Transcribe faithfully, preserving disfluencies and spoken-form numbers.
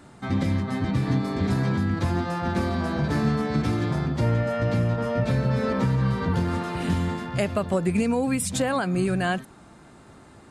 E pa podignimo uvis čela, mi junaci.